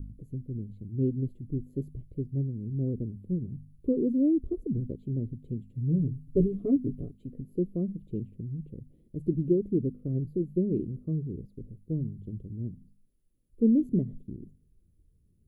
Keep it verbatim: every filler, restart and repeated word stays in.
This information made Mister Booth suspect his memory more than the former, for it was very possible that she might have changed her name, but he hardly thought she could so far have changed her nature as to be guilty of a crime so very incongruous with her former gentle manners. For Miss Matthews